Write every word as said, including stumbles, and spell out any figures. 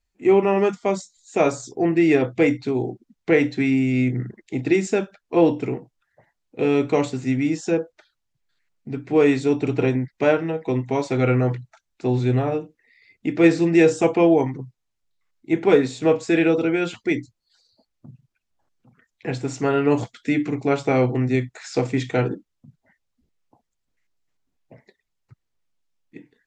Eu normalmente faço, faço um dia peito, peito e, e tríceps, outro eh, costas e bíceps, depois outro treino de perna, quando posso, agora não porque estou lesionado, e depois um dia só para o ombro. E depois, se me apetecer ir outra vez, repito. Esta semana não repeti porque lá está, um dia que só fiz cardio.